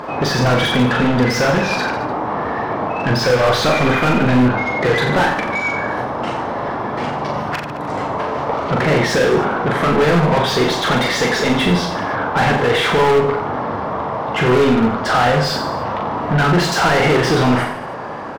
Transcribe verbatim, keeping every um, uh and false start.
This has now just been cleaned and serviced, and so I'll start from the front and then go to the back. Okay, so the front wheel, obviously it's twenty-six inches. I had the Schwalbe Dream tyres. Now this tyre here, this is on